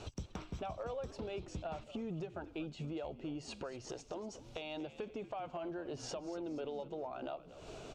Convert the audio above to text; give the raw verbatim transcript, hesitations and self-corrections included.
Now, Ehrlichs makes a few different H V L P spray systems, and the fifty-five hundred is somewhere in the middle of the lineup.